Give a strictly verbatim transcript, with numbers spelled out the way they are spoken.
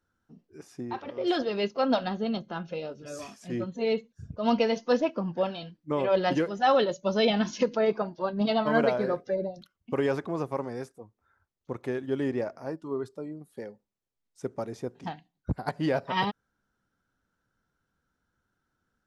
Sí, Aparte o los sea, bebés cuando nacen están feos sí, luego, sí. entonces como que después se componen, No, pero la y yo, esposa o el esposo ya no se puede componer a no, menos de que mira, lo eh, operen. pero ya sé cómo zafarme de esto. Porque yo le diría, ay, tu bebé está bien feo. Se parece a ti. Ajá. Ay, ya. Ah,